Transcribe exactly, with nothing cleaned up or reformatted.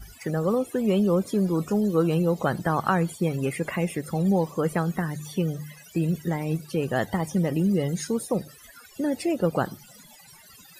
使得俄罗斯原油进入中俄原油管道二线，也是开始从漠河向大庆林来这个大庆的林园输送。那这个管